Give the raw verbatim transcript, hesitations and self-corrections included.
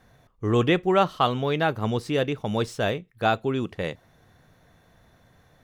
ৰদে পোৰা শালমইনা ঘামচি আদি সমস্যাই গা কৰি উঠে